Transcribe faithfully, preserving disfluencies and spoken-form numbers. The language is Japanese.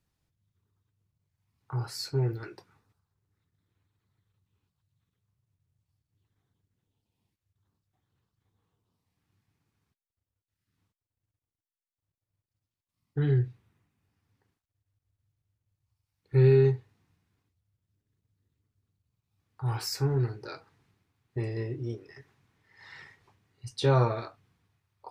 あ、そうなんだ。うん。へえ。あ、そうなんだ。えー、いいね。じゃあ、